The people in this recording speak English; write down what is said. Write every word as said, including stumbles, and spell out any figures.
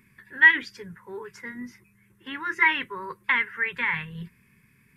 Most important, he was able every day.